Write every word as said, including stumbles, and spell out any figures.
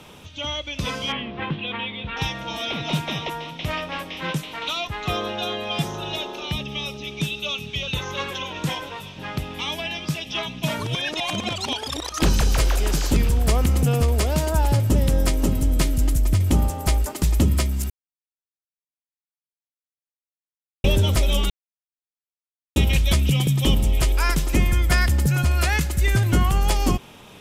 Disturbing the beat, the niggas not falling like that. Now come down, muscle, that Admiral think you done barely say jump up. And when them say jump up, we don't wrap up. Yes, you wonder where I've been. Oh, muscle, don't make them jump up. I came back to let you know.